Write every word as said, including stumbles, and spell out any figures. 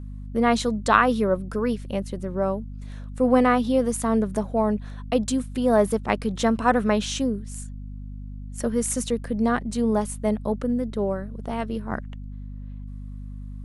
"Then I shall die here of grief," answered the roe, "for when I hear the sound of the horn, I do feel as if I could jump out of my shoes." So his sister could not do less than open the door with a heavy heart.